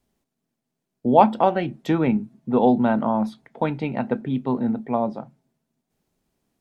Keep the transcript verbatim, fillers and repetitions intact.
"What are they doing?" the old man asked, pointing at the people in the plaza.